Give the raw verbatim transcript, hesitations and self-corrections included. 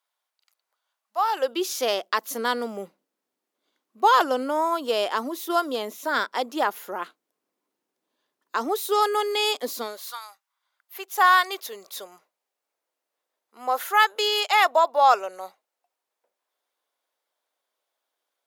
Bɔɔlo bi hyɛ atena no mu. Bɔɔlo no yɛ ahosuo mmiɛnsa a adi afra. Ahosuo no ne nsonson, fitaa ne tuntum. Mmɔfra bi rebɔ bɔɔlo no.